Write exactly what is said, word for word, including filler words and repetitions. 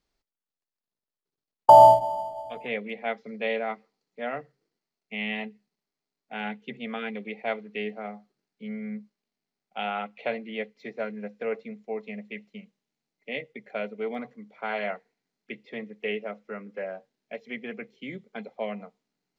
Okay, we have some data here, and uh, keep in mind that we have the data in uh, calendar year two thousand thirteen, fourteen, and fifteen. Okay, because we want to compare between the data from the S V B W Cube and the Horner.